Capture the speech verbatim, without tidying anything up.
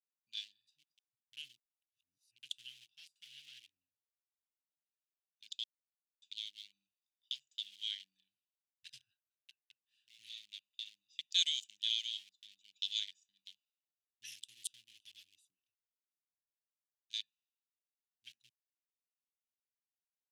네. 그럼 오늘 저녁은 파스타를 해봐야겠네요. 네, 저 저녁은 파스타 먹어야겠네요. 그러면 약간 식재료 준비하러 저는 좀 가봐야겠습니다. 네, 저도 장 보러 가봐야겠습니다. 네. 네,